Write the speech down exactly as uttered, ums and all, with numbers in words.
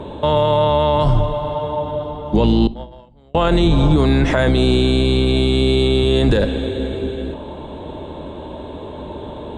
والله غني حميد.